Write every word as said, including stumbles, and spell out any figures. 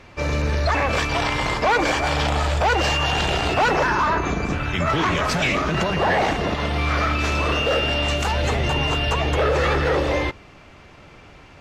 including attack and flight.